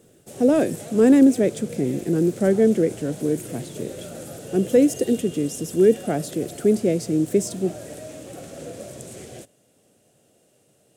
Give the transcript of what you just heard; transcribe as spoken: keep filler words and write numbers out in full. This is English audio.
Hello, my name is Rachel King and I'm the Program Director of Word Christchurch. I'm pleased to introduce this Word Christchurch twenty eighteen Festival